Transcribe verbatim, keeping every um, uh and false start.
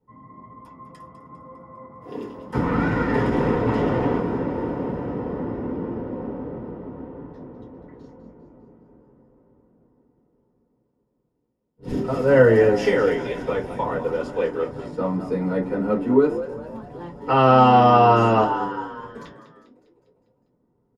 Oh, there he is. Cherry is by far the best flavor. Something I can help you with? Uh...